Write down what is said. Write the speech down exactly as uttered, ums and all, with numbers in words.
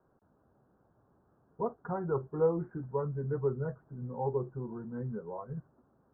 What kind of blow should one deliver next in order to remain alive?